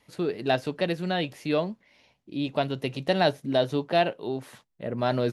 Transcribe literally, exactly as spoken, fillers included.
su- el azúcar es una adicción y cuando te quitan las- el azúcar, uff, hermano,